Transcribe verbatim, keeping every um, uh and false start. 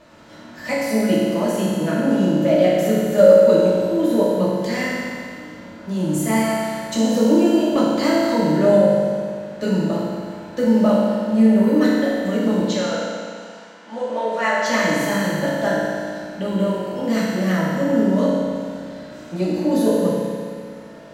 Khách du lịch có dịp ngắm nhìn vẻ đẹp rực rỡ của những khu ruộng bậc thang. Nhìn xa, chúng giống như những bậc thang khổng lồ, từng bậc, từng bậc như nối mặt đất với bầu trời. Một màu vàng trải dài bất tận, đâu đâu cũng ngạt ngào hương lúa. Những khu ruộng bậc